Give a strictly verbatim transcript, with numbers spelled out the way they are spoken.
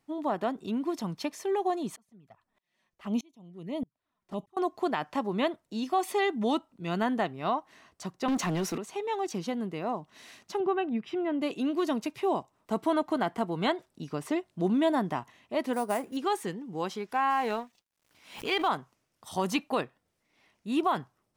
홍보하던 인구정책 슬로건이 있었습니다. 당시 정부는 덮어놓고 나타보면 이것을 못 면한다며 적정 잔여수로 세 명을 제시했는데요. 천구백육십 년대 인구정책 표어 덮어놓고 나타보면 이것을 못 면한다에 들어갈 이것은 무엇일까요? 일 번 거짓골, 이 번